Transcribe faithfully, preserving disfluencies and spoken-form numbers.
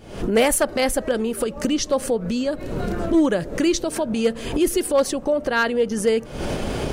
Nessa peça, para mim, foi cristofobia pura, cristofobia. E se fosse o contrário, eu ia dizer